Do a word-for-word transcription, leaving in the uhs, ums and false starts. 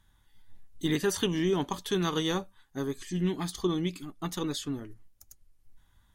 Il est attribué en partenariat avec l'Union astronomique internationale.